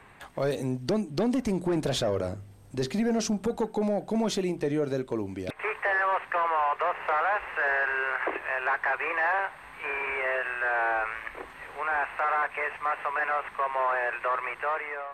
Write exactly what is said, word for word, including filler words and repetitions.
¿Dónde te encuentras ahora? Descríbenos un poco cómo, cómo es el interior del Columbia. Aquí tenemos como dos salas, el, la cabina y el, um, una sala que es más o menos como el dormitorio.